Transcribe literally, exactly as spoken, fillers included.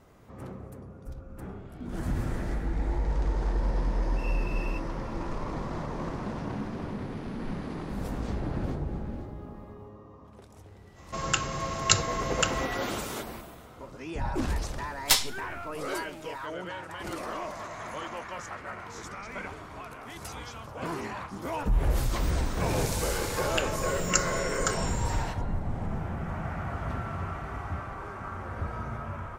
Podría aplastar a ese barco igual que a una raya. Oigo cosas raras. Espera.